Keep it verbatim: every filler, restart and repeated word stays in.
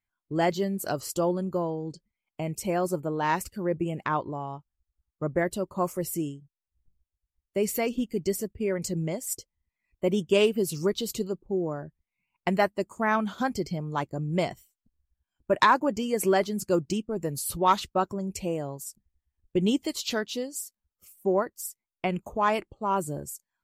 Legends of Stolen Gold, and Tales of the Last Caribbean Outlaw, Roberto Cofresi. They say he could disappear into mist, that he gave his riches to the poor, and that the crown hunted him like a myth. But Aguadia's legends go deeper than swashbuckling tales. Beneath its churches, forts, and quiet plazas